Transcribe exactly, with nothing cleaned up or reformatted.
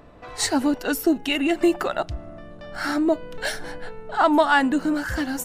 شبا تا صبح گریه میکنم، اما اما اندوه من خلاص